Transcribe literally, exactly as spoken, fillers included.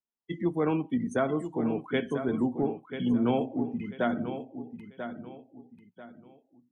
principio fueron utilizados como objetos de lujo y no utilitarios.